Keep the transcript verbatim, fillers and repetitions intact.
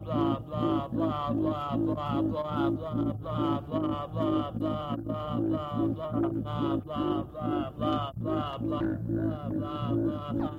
blah blah blah blah blah blah blah blah blah blah blah blah blah blah blah blah blah blah blah blah blah blah blah